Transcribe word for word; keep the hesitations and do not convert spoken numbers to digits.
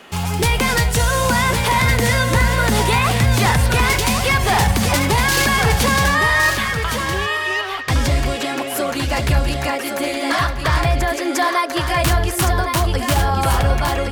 여기까지 들려 땀에 젖은 전화기가 여기서도 보여 바로 바로